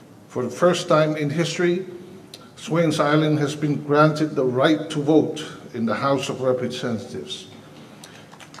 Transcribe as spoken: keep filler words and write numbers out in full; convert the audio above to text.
For the first time in history, Swains Island has been granted the right to vote in the House of Representatives.